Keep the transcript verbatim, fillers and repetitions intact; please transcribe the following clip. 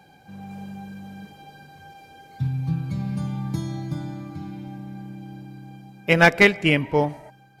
En aquel tiempo,